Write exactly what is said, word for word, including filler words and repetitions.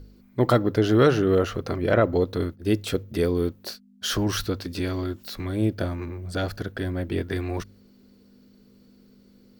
Ну, как бы ты живешь, живешь, вот там я работаю, дети что-то делают, Шур что-то делает, мы там завтракаем, обедаем, ужинаем.